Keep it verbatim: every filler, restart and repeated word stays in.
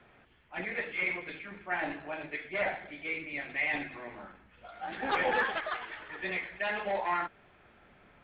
I knew that Jay was a true friend when, as a gift, he gave me a man groomer. With an extendable arm.